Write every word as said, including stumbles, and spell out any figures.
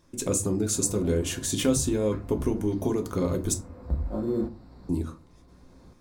основных составляющих. Сейчас я попробую коротко описать них.